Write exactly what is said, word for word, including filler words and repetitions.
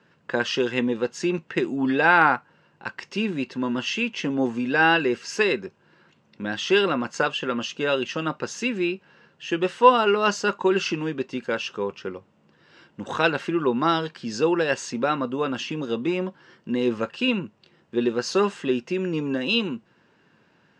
כאשר הם מבצעים פעולה אקטיבית ממשית שמובילה להפסד, מאשר למצב של המשקיע הראשון הפסיבי שבפועל לא עשה כל שינוי בתיק ההשקעות שלו. נוכל אפילו לומר כי זו אולי הסיבה מדוע אנשים רבים נאבקים ולבסוף לעתים נמנעים